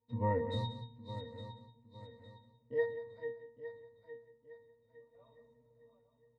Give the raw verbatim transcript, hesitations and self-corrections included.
Works. Yeah.